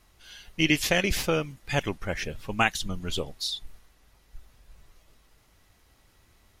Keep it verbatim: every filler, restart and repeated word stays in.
Needed fairly firm pedal pressure for maximum results.